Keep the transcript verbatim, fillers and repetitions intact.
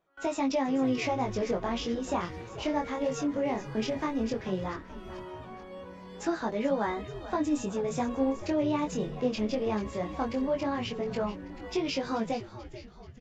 再像这样用力摔打九九八十一下，摔到他六亲不认，浑身发黏就可以了。搓好的肉丸放进洗净的香菇，周围压紧，变成这个样子，放中锅蒸二十分钟。这个时候再